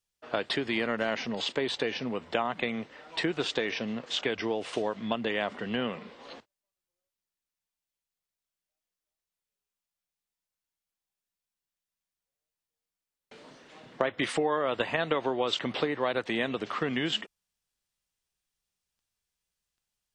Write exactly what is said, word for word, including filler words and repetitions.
uh, to the International Space Station, with docking to the station scheduled for Monday afternoon. Right before uh, the handover was complete, right at the end of the crew news